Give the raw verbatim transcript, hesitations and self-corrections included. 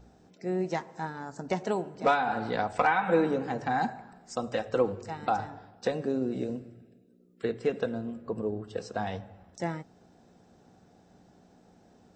cứ dạ sân tẹt trùng bà dạ phám rư dương hai tháng sân tẹt trùng bà chẳng cứ dương việc thiết tân cùng rù chạy sài